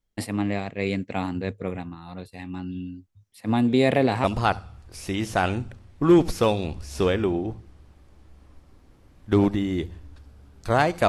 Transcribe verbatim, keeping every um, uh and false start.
ese man le va re bien trabajando de programador, o sea, ese man, ese man vive สัม relajado. ผัสสีสันรูปทรงสวยหรูดูดีคล้ายกับ